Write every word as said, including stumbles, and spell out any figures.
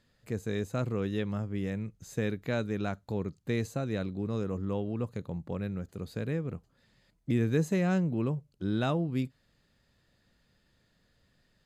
que se desarrolle más bien cerca de la corteza de alguno de los lóbulos que componen nuestro cerebro. Y desde ese ángulo, la ubicación